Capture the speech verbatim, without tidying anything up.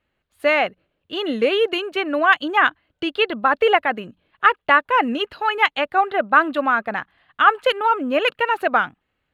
Sir! ᱤᱧ ᱞᱟᱹᱭ ᱤᱫᱟᱹᱧ ᱡᱮ ᱱᱚᱶᱟ ᱤᱧᱟᱜ ᱴᱤᱠᱤᱴ ᱵᱟᱹᱛᱤᱞ ᱟᱠᱟᱫᱤᱧ ᱟᱨ ᱴᱟᱠᱟ ᱱᱤᱛ ᱦᱚᱸ ᱤᱧᱟᱜ ᱮᱠᱟᱣᱩᱱᱴ ᱨᱮ ᱵᱟᱝ ᱡᱚᱢᱟ ᱟᱠᱟᱱᱟ ᱾ ᱟᱢ ᱪᱮᱫ ᱱᱚᱶᱟᱢ ᱧᱮᱞᱮᱫ ᱠᱟᱱᱟ ᱥᱮ ᱵᱟᱝ ?